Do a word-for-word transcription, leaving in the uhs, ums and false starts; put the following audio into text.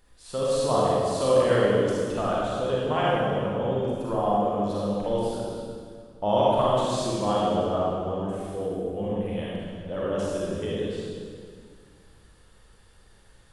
So slight, so airy was the touch, that it might have been only the throb of his own pulses, all consciously vital about the wonderful woman hand that rested in his.